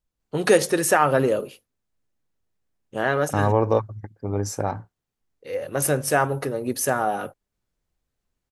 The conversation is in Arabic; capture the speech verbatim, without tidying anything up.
ممكن اشتري ساعة غالية أوي. يعني أنا انا مثلا، برضه في بالي الساعة. مثلا ساعة ممكن أجيب ساعة